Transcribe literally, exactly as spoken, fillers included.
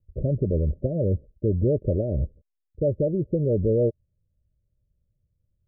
comfortable and stylish, they're built to last. Plus, every single Burrow